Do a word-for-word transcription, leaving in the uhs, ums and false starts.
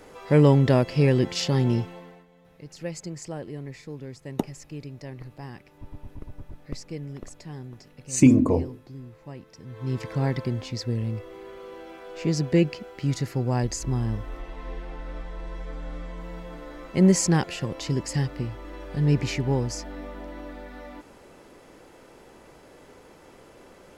Her long dark hair looked shiny. It's resting slightly on her shoulders, then cascading down her back. Her skin looks tanned against Cinco. the pale blue, white and navy cardigan she's wearing. She has a big, beautiful, wide smile. In this snapshot, she looks happy, and maybe she was.